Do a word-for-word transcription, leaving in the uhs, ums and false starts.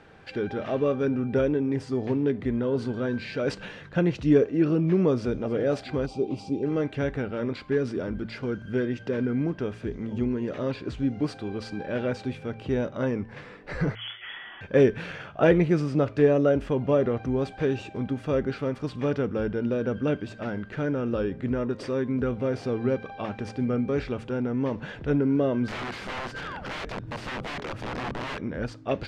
stellte. Aber wenn du deine nächste Runde genauso rein scheißt, kann ich dir ihre Nummer senden. Aber erst schmeiße ich sie in mein Kerker rein und sperre sie ein. Bitch, heute werde ich deine Mutter ficken. Junge, ihr Arsch ist wie Bustourissen. Er reißt durch Verkehr ein. Ey, eigentlich ist es nach der allein vorbei, doch du hast Pech und du feige Schwein frisst Weiterblei, denn leider bleib ich ein, keinerlei Gnade zeigender weißer Rap-Artistin beim Beischlaf deiner Mom, deine Mom es ab